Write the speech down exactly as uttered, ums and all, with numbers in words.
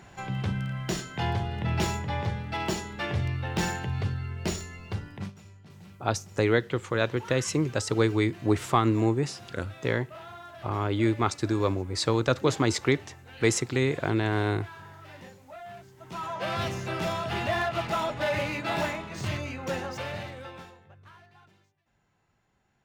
As director for advertising, that's the way we, we fund movies yeah. there. Uh, you must do a movie. So that was my script, basically. And uh,